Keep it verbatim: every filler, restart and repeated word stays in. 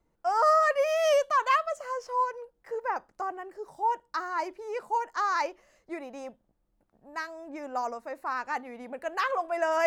เออดิต่อหน้าประชาชนคือแบบตอนนั้นคือโคตรอายพี่โคตรอายอยู่ดีๆนั่งยืนรอรถไฟฟ้ากันอยู่ดีๆมันก็นั่งลงไปเลย